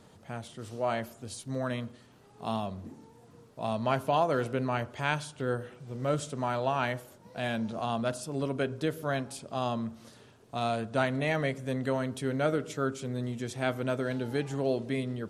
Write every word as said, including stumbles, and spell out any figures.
pastor's wife this morning. Um, uh, my father has been my pastor the most of my life, and um, that's a little bit different um, uh, dynamic than going to another church and then you just have another individual being your